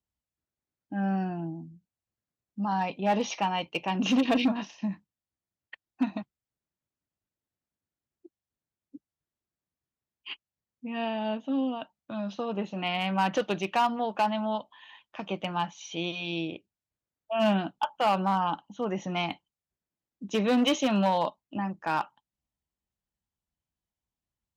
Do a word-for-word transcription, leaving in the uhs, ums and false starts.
うーん。まあ、やるしかないって感じであります。いや、そうはうん、そうですね。まあ、ちょっと時間もお金もかけてますし、うん、あとは、まあ、そうですね。自分自身もなんか